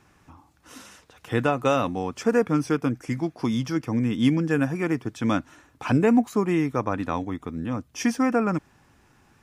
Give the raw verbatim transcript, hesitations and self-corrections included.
게다가 뭐 최대 변수였던 귀국 후 이 주 격리 이 문제는 해결이 됐지만 반대 목소리가 많이 나오고 있거든요. 취소해달라는